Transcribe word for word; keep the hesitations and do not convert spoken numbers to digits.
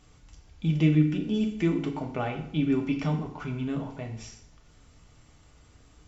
If they repeatedly fail to comply, it will become a criminal offence.